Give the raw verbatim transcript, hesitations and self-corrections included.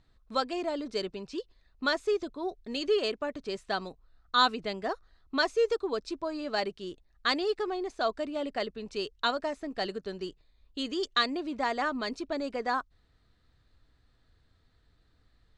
వగైరాలు జరిపించి, మసీదుకు నిధి ఏర్పాటు చేస్తాము, ఆ విధంగా మసీదుకు వచ్చిపోయే వారికి అనేకమైన సౌకర్యాలు కల్పించే అవకాశం కలుగుతుంది, ఇది అన్ని విధాలా మంచి పనే గదా.